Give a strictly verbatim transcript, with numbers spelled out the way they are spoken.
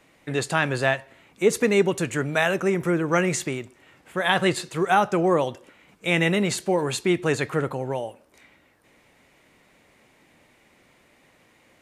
this time is that it's been able to dramatically improve the running speed for athletes throughout the world and in any sport where speed plays a critical role.